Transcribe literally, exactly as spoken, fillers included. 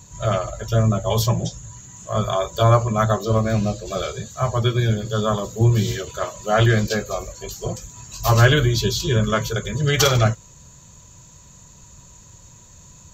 ఎట్లయినా నాకు అవసరము, దాదాపు నా కబ్జాలోనే ఉన్నట్టున్నది అది. ఆ పద్ధతి గజాల భూమి యొక్క వాల్యూ ఎంత అవుతుందో కేసులో ఆ వాల్యూ తీసేసి రెండు లక్షల కింద మిగతాది నాకు